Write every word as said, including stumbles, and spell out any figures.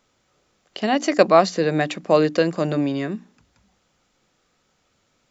Can I Take A Bus to The Metropolitan Condominium